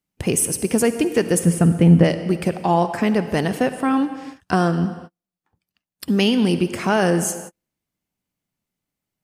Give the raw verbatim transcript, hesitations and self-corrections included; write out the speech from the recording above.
pace this, because I think that this is something that we could all kind of benefit from, um, mainly because